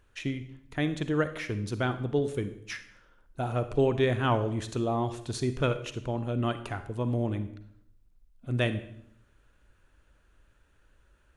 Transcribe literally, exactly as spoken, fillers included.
She came to directions about the bullfinch that her poor dear Howell used to laugh to see perched upon her nightcap of a morning. And then,